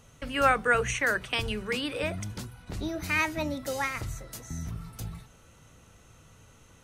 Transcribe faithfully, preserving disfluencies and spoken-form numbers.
Give you a brochure. Can you read it? Do you have any glasses?